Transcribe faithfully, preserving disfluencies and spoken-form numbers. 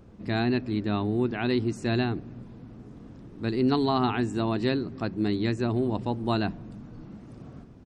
كانت لداود عليه السلام، بل إن الله عز وجل قد ميزه وفضله